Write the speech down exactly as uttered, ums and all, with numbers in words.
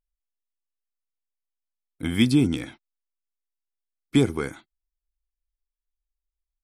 Введение. Первое.